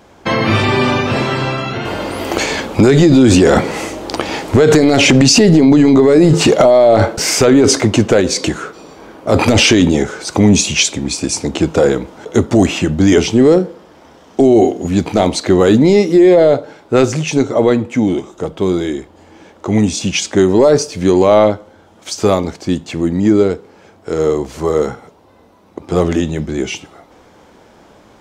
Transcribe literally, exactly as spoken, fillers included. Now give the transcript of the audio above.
Дорогие друзья, в этой нашей беседе мы будем говорить о советско-китайских отношениях с коммунистическим, естественно, Китаем эпохи Брежнева, о Вьетнамской войне и о различных авантюрах, которые коммунистическая власть вела в странах третьего мира в правлении Брежнева.